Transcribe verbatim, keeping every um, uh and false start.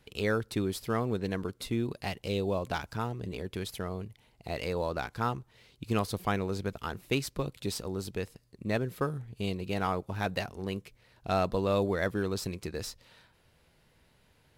heir to his throne with the number two at A O L dot com and heir to his throne at A O L dot com. You can also find Elizabeth on Facebook, just Elizabeth Nebenfer. And again, I will have that link uh, below wherever you're listening to this.